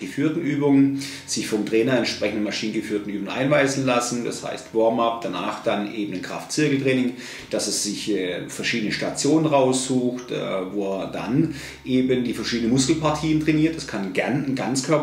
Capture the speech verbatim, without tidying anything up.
geführten Übungen, sich vom Trainer entsprechend maschinengeführten Übungen einweisen lassen, das heißt Warm-up, danach dann eben ein Kraft-Zirkeltraining, dass es sich äh, verschiedene Stationen raussucht, äh, wo er dann eben die verschiedenen Muskelpartien trainiert. Das kann gern ein Ganzkörper